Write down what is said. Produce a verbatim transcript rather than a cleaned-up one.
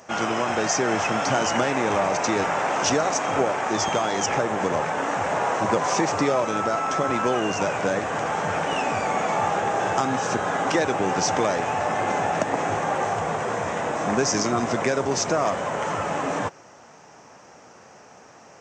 To the one-day series from Tasmania last year, just what this guy is capable of. He got fifty odd in about twenty balls that day. Unforgettable display. And this is an unforgettable start.